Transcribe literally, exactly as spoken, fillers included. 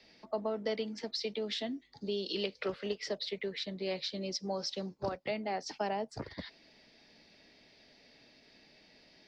About the ring substitution, the electrophilic substitution reaction is most important as far as